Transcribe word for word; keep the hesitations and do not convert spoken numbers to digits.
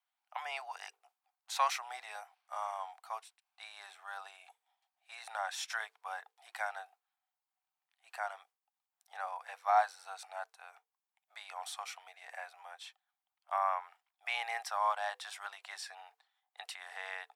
I mean, social media, um, Coach D is really, he's not strict, but he kind of, he kind of, you know, advises us not to be on social media as much. Um, being into all that just really gets in into your head,